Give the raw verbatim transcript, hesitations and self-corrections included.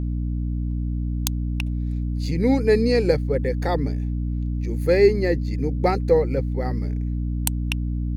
Dzinu nenie le ƒe ɖeka me. Dzovee nye dzinu gbãtɔ le ƒea me.